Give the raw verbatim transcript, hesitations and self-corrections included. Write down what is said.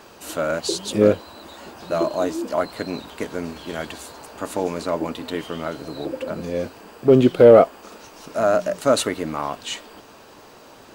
first. Yeah. That I I couldn't get them, you know, to perform as I wanted to from over the water. Yeah. When do you pair up? Uh, first week in March.